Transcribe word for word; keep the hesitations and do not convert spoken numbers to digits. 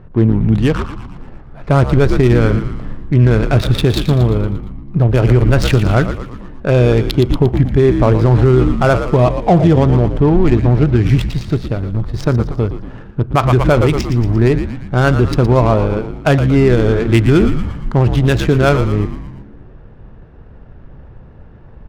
Vous pouvez nous, nous dire? Alternativa, c'est euh, une association euh, d'envergure nationale euh, qui est préoccupée par les enjeux à la fois environnementaux et les enjeux de justice sociale. Donc c'est ça notre, notre marque de fabrique, si vous voulez, hein, de savoir euh, allier euh, les deux. Quand je dis national, on est